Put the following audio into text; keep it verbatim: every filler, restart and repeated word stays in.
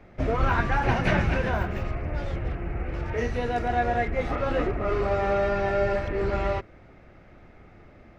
Beraber geçiyoruz.